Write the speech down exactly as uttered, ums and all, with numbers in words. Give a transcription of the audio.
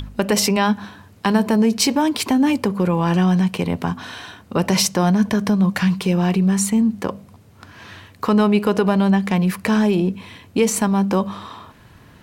私があなたの一番汚いところを洗わなければ、私とあなたとの関係はありませんと。この御言葉の中に深いイエス様と